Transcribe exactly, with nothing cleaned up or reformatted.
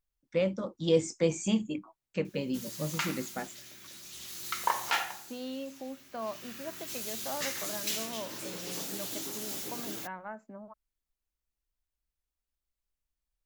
concreto y específico que pedimos. No sé si les pasa. Sí, justo. Y fíjate que yo estaba recordando eh, lo que tú comentabas, ¿no?